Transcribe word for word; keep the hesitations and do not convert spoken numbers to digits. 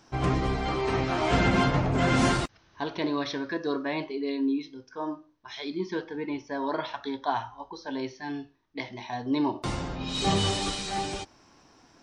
halkani waa shabakada warbaahinta idaaha news dot com waxay idin soo tabinaysaa warar xaqiiqo ah oo ku saleysan dhexdhexaadnimo.